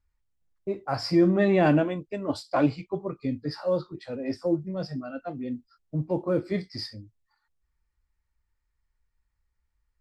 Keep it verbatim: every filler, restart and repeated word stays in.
eh, ha sido medianamente nostálgico porque he empezado a escuchar esta última semana también un poco de fifty Cent.